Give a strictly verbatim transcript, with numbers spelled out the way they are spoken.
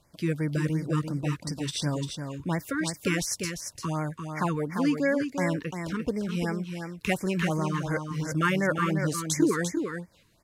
Thank you, everybody. Welcome back to the show. My first guests are Howard Vlieger and accompanying him, Kathleen Halal, his minor on his tour